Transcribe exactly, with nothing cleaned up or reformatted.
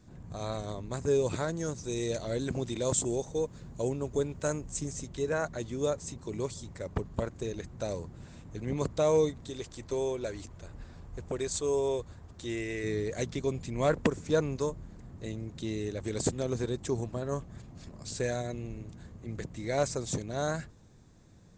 A más de dos años de haberles mutilado su ojo, aún no cuentan sin siquiera ayuda psicológica por parte del Estado. El mismo Estado que les quitó la vista. Es por eso que hay que continuar porfiando en que las violaciones a los derechos humanos sean investigadas, sancionadas